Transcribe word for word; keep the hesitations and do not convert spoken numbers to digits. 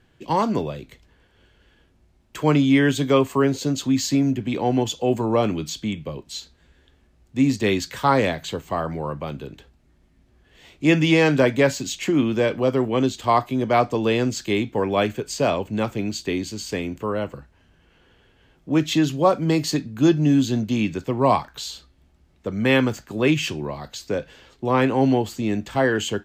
on the lake. Twenty years ago, for instance, we seemed to be almost overrun with speedboats. These days, kayaks are far more abundant. In the end, I guess it's true that whether one is talking about the landscape or life itself, nothing stays the same forever. Which is what makes it good news indeed that the rocks, the mammoth glacial rocks that line almost the entire circumference